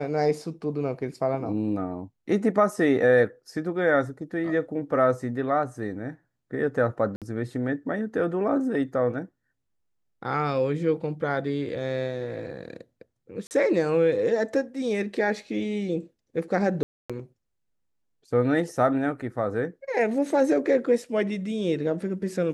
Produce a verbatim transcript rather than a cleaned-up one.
Não é isso tudo não que eles falam, não. Não. E tipo assim, é, se tu ganhasse, o que tu iria comprar assim de lazer, né? Porque eu tenho a parte dos investimentos, mas eu tenho do lazer e tal, né? Ah, hoje eu compraria. É... Não sei não, é é tanto dinheiro que eu acho que eu ficava doido. A pessoa nem sabe, né, o que fazer. É, vou fazer o que com esse monte de dinheiro? Eu fico pensando,